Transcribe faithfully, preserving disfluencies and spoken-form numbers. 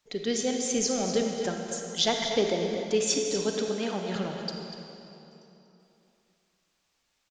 De deuxième saison en deux mille vingt, Jacques Pedel décide de retourner en Irlande.